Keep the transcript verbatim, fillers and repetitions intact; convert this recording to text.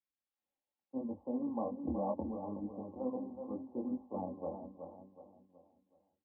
In the same month, the album was released internally for City Slang Records.